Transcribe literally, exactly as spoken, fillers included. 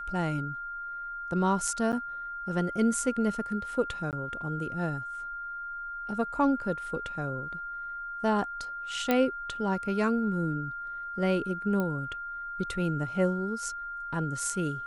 plane, the master of an insignificant foothold on the earth, of a conquered foothold that, shaped like a young moon, lay ignored between the hills and the sea.